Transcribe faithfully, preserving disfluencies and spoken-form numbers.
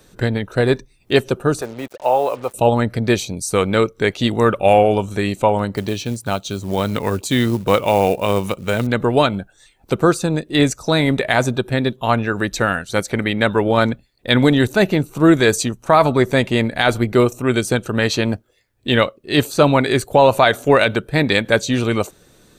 Dependent credit if the person meets all of the following conditions. So note the keyword all of the following conditions, not just one or two, but all of them. Number one, the person is claimed as a dependent on your return. So that's going to be number one. And when you're thinking through this, you're probably thinking as we go through this information, you know, if someone is qualified for a dependent, that's usually the